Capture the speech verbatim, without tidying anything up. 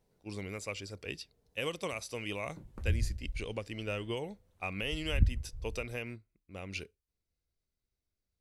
kurzom jeden celá šesťdesiatpäť. Everton Aston Villa, ten istý typ, že oba týmy dajú gól. A Man United Tottenham mám, že